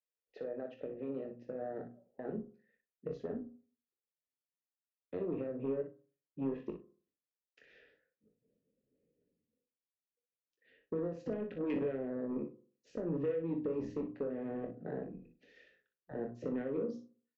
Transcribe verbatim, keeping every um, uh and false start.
to a not convenient uh, end, Islam. And we have here U F T. We will start with um, some very basic uh, um, uh, scenarios.